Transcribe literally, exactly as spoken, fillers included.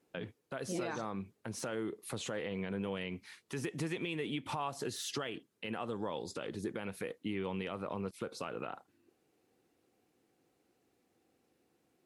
That is yeah. so dumb and so frustrating and annoying. Does it does it mean that you pass as straight in other roles though? Does it benefit you on the other on the flip side of that?